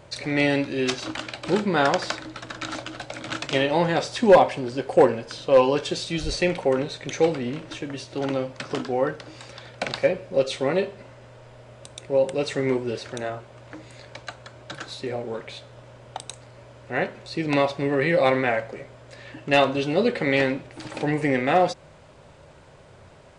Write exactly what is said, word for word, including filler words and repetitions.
This command is move mouse, and it only has two options, the coordinates. So let's just use the same coordinates, Control V, it should be still in the clipboard. Okay, let's run it. Well, let's remove this for now. Let's see how it works. Alright, see the mouse move over here automatically. Now there's another command for moving the mouse.